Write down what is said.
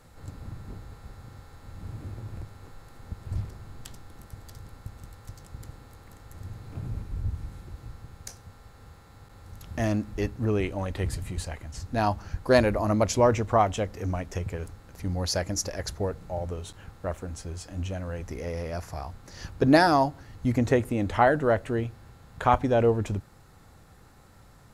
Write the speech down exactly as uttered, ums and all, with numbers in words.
And it really only takes a few seconds. Now, granted, on a much larger project, it might take a, a few more seconds to export all those references and generate the A A F file. But now, you can take the entire directory, copy that over to the